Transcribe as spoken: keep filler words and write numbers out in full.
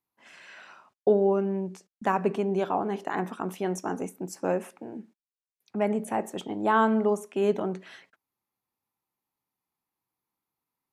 Und da beginnen die Rauhnächte einfach am vierundzwanzigsten zwölften Wenn die Zeit zwischen den Jahren losgeht und